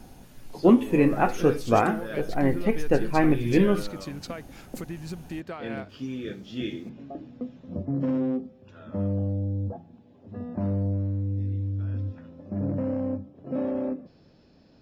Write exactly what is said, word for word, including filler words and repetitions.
Grund für den Absturz war, dass eine Textdatei mit Windows